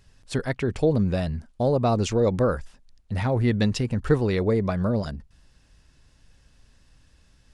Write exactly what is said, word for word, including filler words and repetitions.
Sir Ector told him then all about his royal birth, and how he had been taken privily away by Merlin.